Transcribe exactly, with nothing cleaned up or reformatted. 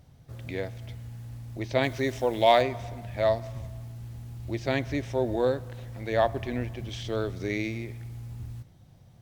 gift. We thank thee for life and health. We thank thee for work and the opportunity to serve thee